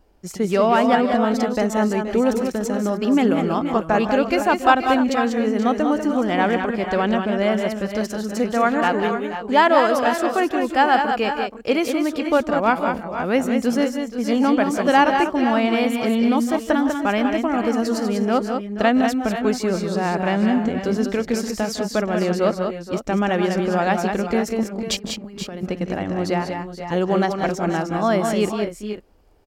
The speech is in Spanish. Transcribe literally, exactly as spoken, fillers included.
Si yo hay algo que no estoy pensando y tú lo estás pensando, dímelo, ¿no? Total. Y creo que esa parte muchas veces no te muestres vulnerable porque te van a perder el respeto a estas otras. Te van a subir. Claro, es súper equivocada porque eres un equipo de trabajo, ¿sabes? Entonces, el no mostrarte como eres, el no ser transparente con lo que está sucediendo, trae unos perjuicios, o sea, realmente. Entonces, creo que eso está súper valioso y está maravilloso que lo hagas y creo que es diferente que traemos ya algunas personas, ¿no? Decir...